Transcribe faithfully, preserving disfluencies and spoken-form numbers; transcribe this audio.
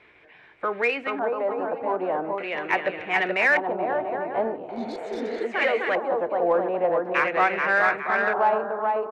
for raising her business podium, podium at the Pan American meeting. And this feels like such a coordinated attack on her from the right.